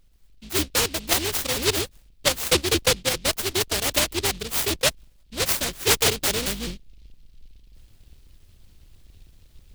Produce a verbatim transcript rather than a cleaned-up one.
ଯିବା ବିଜ୍ଞାନ ଶ୍ରେଣୀରେ ପକ୍ଷୀଗୁଡ଼ିକ ବ୍ୟବଚ୍ଛେଦ କରାଯାଉଥିବା ଦୃଶ୍ୟକୁ ମୁଁ ସହ୍ୟ କରିପାରେ ନାହିଁ।